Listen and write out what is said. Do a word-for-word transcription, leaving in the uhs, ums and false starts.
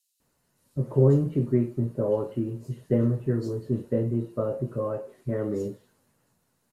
According to Greek mythology, this cemetery was invented by the god Hermes.